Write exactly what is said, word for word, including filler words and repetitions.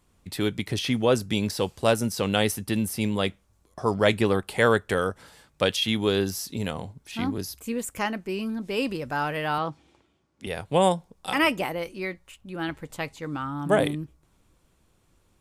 to it because she was being so pleasant, so nice. It didn't seem like her regular character, but she was, you know, she well, was. She was kind of being a baby about it all. Yeah, well, and I, I get it. You're you want to protect your mom, right? And...